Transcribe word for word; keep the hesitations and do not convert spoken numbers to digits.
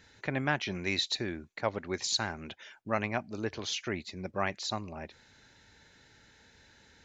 I can imagine these two, covered with sand, running up the little street in the bright sunlight.